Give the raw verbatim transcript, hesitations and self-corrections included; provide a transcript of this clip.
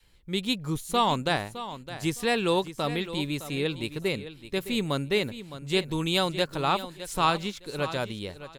मिगी गुस्सा औंदा ऐ जिसलै लोक तमिल टी वी सीरियल दिखदे न ते फ्ही मनदे न जे दुनिया उं'दे खलाफ साजश रचा दी ऐ।